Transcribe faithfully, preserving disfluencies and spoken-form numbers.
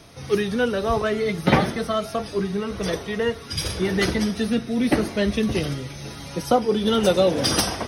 Original लगा हुआ है, ये एग्जॉस्ट के साथ सब ओरिजिनल कनेक्टेड है। ये देखें नीचे से पूरी सस्पेंशन चेंज है, ये सब ओरिजिनल लगा हुआ है।